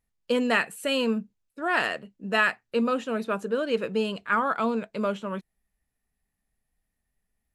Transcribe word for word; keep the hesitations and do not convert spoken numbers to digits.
in that same thread, that emotional responsibility of it being our own emotional responsibility